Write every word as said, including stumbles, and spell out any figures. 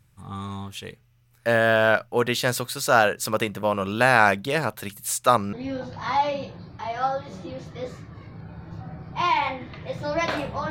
Ja, uh, tjej. Eh, och det känns också så här som att det inte var något läge att riktigt stanna. I, I always use this and it's already on